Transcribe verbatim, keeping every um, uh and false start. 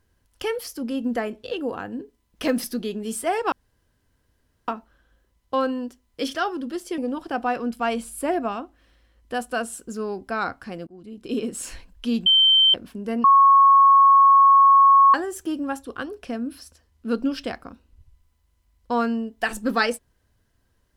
Kämpfst du gegen dein Ego an? Kämpfst du gegen dich selber? Und ich glaube, du bist hier genug dabei und weißt selber, dass das so gar keine gute Idee ist, gegen kämpfen. Denn alles, gegen was du ankämpfst, wird nur stärker. Und das beweist